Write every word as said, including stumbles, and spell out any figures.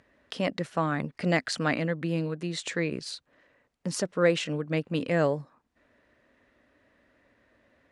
can't define, connects my inner being with these trees, and separation would make me ill.